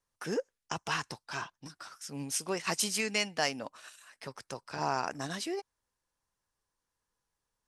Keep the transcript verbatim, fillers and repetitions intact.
クアパーとか、なんか、すうんすごいはちじゅうねんだいの曲とか、ななじゅうねん